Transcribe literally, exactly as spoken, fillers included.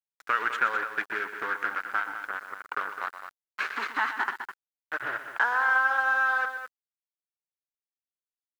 Start with Shelley to give Thorfinn a time to throw a fire. uh,